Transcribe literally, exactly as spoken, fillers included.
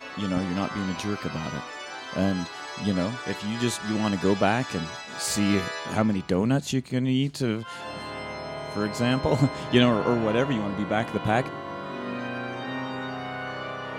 you know, you're not being a jerk about it. And, you know, if you just, you want to go back and see how many donuts you can eat, to, for example, you know, or, or whatever, you want to be back at the pack,